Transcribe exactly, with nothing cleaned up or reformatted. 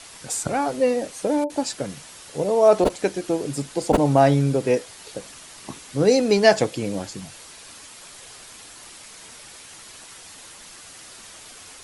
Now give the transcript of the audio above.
それはね、それは確かに。俺はどっちかというとずっとそのマインドで無意味な貯金はします。